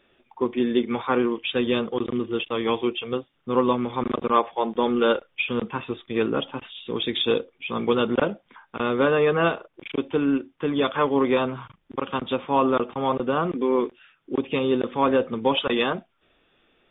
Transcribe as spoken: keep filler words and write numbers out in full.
ko'p yillik muharrir bo'lib ishlagan o'zimizni shu yozuvchimiz Nurulloh Muhammad Raufxon domla shuni ta'sis qilganlar, ta'sischi o'sha kishi shundan bo'ladilar. Va yana shu til tilga qayg'urgan bir qancha faollar tomonidan bu o'tgan yili faoliyatni boshlagan.